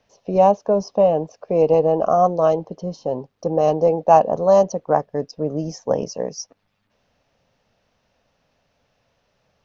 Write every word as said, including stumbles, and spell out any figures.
Fiasco's fans created an online petition demanding that Atlantic Records release Lasers.